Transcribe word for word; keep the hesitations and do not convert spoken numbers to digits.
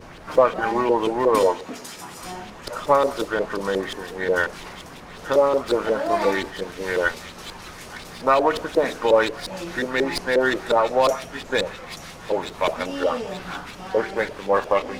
fucking rule the world. Tons of information here. Tons of information here. Now what you think, boys? Freemasonry's got what you think? Holy fuck, I'm drunk. Let's drink some more fucking